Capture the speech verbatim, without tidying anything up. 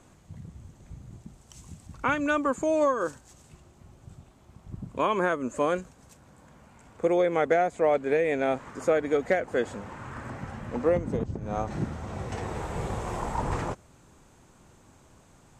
I'm number four. Well, I'm having fun. Put away my bass rod today and uh, decided to go catfishing and brim fishing now.